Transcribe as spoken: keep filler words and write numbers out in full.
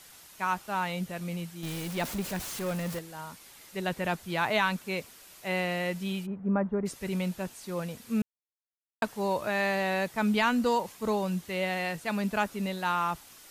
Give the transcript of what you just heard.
in termini di, di applicazione della, della terapia e anche eh, di, di maggiori sperimentazioni. Mm, eh, cambiando fronte, eh, siamo entrati nella